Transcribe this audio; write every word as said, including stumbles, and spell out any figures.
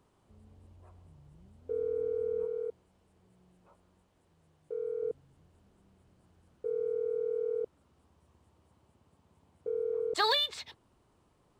Delete!